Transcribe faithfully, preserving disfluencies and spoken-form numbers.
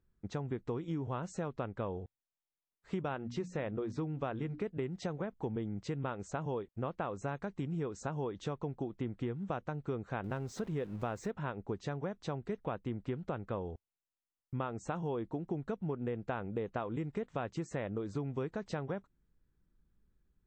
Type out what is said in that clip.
trong việc tối ưu hóa ét e o toàn cầu. Khi bạn chia sẻ nội dung và liên kết đến trang web của mình trên mạng xã hội, nó tạo ra các tín hiệu xã hội cho công cụ tìm kiếm và tăng cường khả năng xuất hiện và xếp hạng của trang web trong kết quả tìm kiếm toàn cầu. Mạng xã hội cũng cung cấp một nền tảng để tạo liên kết và chia sẻ nội dung với các trang web